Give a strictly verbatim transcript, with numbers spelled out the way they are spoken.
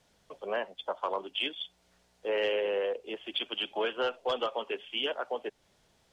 né, a gente está falando disso, é, esse tipo de coisa, quando acontecia, acontecia